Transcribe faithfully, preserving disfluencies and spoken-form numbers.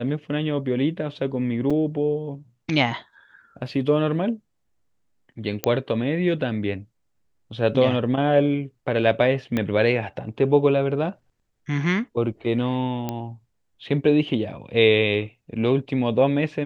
También fue un año piolita, o sea, con mi grupo, Ya, así todo normal. Y en cuarto medio también. O sea, todo ya. normal. Para la PAES me preparé bastante poco, la verdad, Ujú. porque no... Siempre dije ya, eh, los últimos dos meses